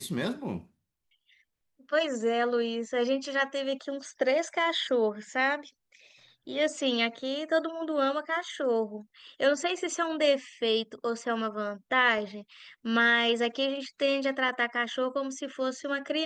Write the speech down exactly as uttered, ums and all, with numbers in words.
isso mesmo? Pois é, Luiz, a gente já teve aqui uns três cachorros, sabe? E assim, aqui todo mundo ama cachorro. Eu não sei se isso é um defeito ou se é uma vantagem, mas aqui a gente tende a tratar cachorro como se fosse uma criança.